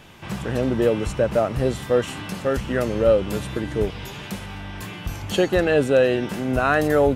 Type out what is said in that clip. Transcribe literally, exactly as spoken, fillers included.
for him to be able to step out in his first, first year on the road, and it's pretty cool. Chicken is a nine-year-old